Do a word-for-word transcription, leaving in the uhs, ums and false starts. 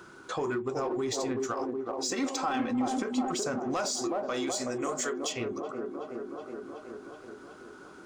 coated without wasting a drop. Save time and use fifty percent less lube by using the no-drip chain lube.